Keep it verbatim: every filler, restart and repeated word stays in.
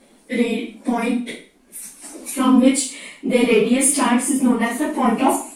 point from which the radius starts is known as the point of